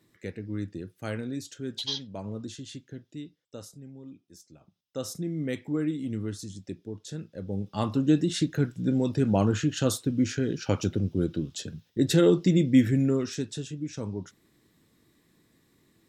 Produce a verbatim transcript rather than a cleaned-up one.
ক্যাটাগরিতে ফাইনালিস্ট হয়েছিলেন বাংলাদেশি শিক্ষার্থী তাসনিমুল ইসলাম। তাসনিম ম্যাকুয়ারি ইউনিভার্সিটিতে পড়ছেন এবং আন্তর্জাতিক শিক্ষার্থীদের মধ্যে মানসিক স্বাস্থ্য বিষয়ে সচেতন করে তুলছেন। এছাড়াও তিনি বিভিন্ন স্বেচ্ছাসেবী সংগঠন